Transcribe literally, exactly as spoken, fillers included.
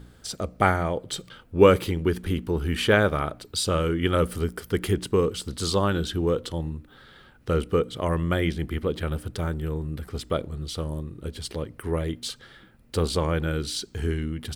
about working with people who share that. So, you know, for the, the kids' books, the designers who worked on those books are amazing people like Jennifer Daniel and Nicholas Bleckman and so on. They're just like great designers who just